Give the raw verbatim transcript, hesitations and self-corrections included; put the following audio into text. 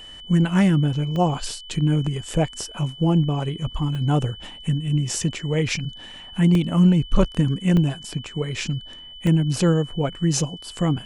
When I am at a loss to know the effects of one body upon another in any situation, I need only put them in that situation, and observe what results from it.